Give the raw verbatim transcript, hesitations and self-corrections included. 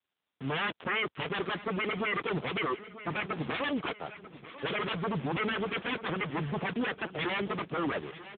না খেয়ে সবার কাছে গেলে যে এরকম হবে সেটা একটা ভয়ান কথা। সবার কাছে যদি বুঝে না যেতে চায় তাহলে বুদ্ধি খাটিয়ে একটা কলঙ্কটা পড়ে যাবে।